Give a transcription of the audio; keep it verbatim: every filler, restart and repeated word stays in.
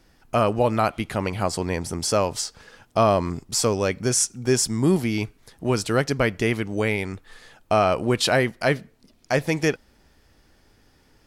uh, while not becoming household names themselves. Um, so like this this movie was directed by David Wain, uh, which I I I think that